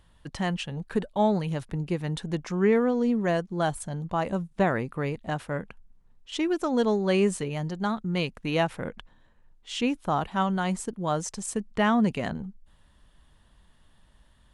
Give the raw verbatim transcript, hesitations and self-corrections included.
attention could only have been given to the drearily read lesson by a very great effort. She was a little lazy and did not make the effort. She thought how nice it was to sit down again.